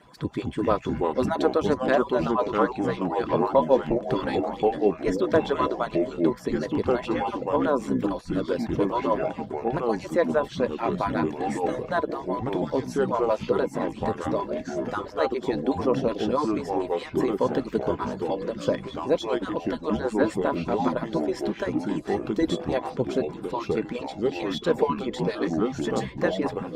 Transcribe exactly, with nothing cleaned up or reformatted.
stu pięciu watów. Oznacza to, że pełne naładowanie zajmuje około półtorej godziny. Jest tu także ładowanie indukcyjne piętnaście watów oraz zwrotne bezprzewodowe. Na koniec jak zawsze aparat i standardowo tu odsyłam Was do recenzji tekstowej. Tam znajdziecie dużo szerszy opis i więcej fotek wykonanych w Optem sześć. Zacznijmy od tego, że zestaw aparatów jest tutaj identyczny jak w poprzednim Fordzie pięć, jeszcze Fordzie cztery, przy czym też jest